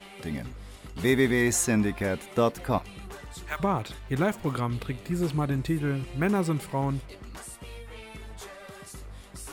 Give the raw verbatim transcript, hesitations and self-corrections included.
Dingen. w w w punkt syndicat punkt com. Herr Barth, Ihr Live-Programm trägt dieses Mal den Titel Männer sind Frauen.